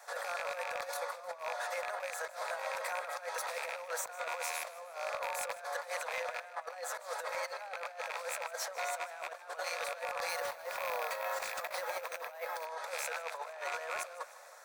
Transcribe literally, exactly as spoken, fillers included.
The kind of fight that makes me grow in the ways that know now. The kind of fight that's making all the sound voices flow out. So at the days I'm here right now, my life's supposed to be the kind of fight the voice of my children somehow. But I believe it's right for me to fight for. I'm giving you the right more personal, poetic lyrics.